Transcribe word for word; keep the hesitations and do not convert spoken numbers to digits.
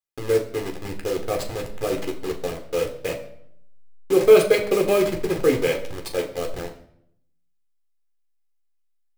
Red Pelican colour customer to place your qualifying first bet. Your first bet qualifies you for the free bet from the stake right now.